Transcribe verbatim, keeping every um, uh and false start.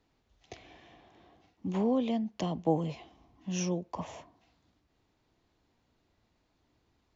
болен тобой жуков